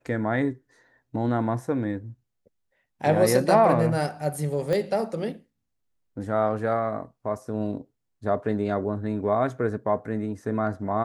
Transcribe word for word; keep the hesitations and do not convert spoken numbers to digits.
que é mais mão na massa mesmo. Aí E aí é você tá da aprendendo hora. a, a desenvolver e tal também? Já, já faço um, já aprendi em algumas linguagens, por exemplo, eu aprendi em C++,